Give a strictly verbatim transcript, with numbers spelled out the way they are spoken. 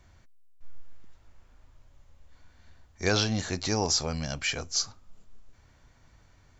я же не хотела с вами общаться